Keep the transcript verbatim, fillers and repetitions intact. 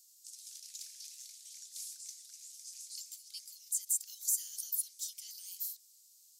Publikum sitzt auch Sarah von Kika Live.